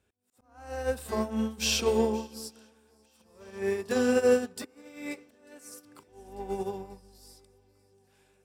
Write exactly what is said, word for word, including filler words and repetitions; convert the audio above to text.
Fall vom Schoß, Freude, die ist groß.